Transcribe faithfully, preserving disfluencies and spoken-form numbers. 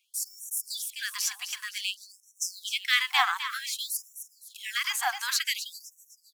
പ്രദർശിപ്പിക്കുന്നതിലെ ഇന്ത്യക്കാരന്റെ ആത്മവിശ്വാസം വളരെ സന്തോഷകരം.